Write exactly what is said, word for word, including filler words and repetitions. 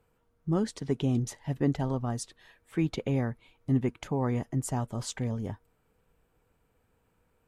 Most of the games have been televised free-to-air in Victoria and South Australia.